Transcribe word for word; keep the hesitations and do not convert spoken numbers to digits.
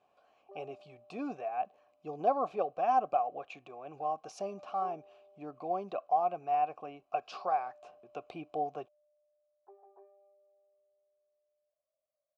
And if you do that, you'll never feel bad about what you're doing, while at the same time, you're going to automatically attract the people that